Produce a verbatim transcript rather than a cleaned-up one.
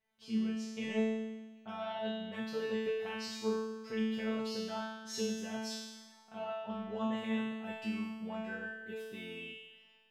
keywords in it. Uh, mentally, like the passes were pretty careless and not Simmons-esque. Uh, on one hand, I do wonder if the